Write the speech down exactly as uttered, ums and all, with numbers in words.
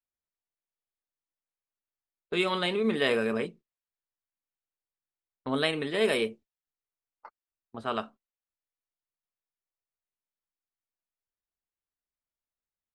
तो ये ऑनलाइन भी मिल जाएगा क्या भाई? ऑनलाइन मिल जाएगा ये मसाला?